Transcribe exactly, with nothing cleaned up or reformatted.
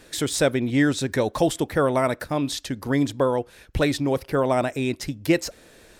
Six or seven years ago, Coastal Carolina comes to Greensboro, plays North Carolina A and T, gets